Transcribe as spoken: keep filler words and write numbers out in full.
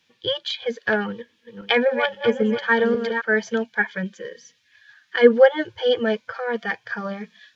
Each his own. Everyone is entitled to personal preferences. I wouldn't paint my car that color